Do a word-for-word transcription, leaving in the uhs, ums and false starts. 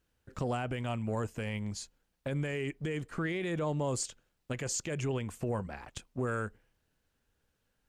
collabing on more things, and they they've created almost like a scheduling format where